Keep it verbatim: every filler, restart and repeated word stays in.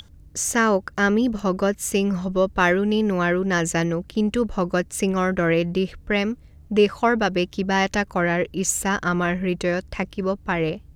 চাওক, আমি ভগৎ সিং হ'ব পাৰো নে নোৱাৰো নাজানো, কিন্তু ভগৎ সিঙৰ দৰে দেশপ্ৰেম, দেশৰ বাবে কিবা এটা কৰাৰ ইচ্ছা আমাৰ হৃদয়ত থাকিব পাৰে।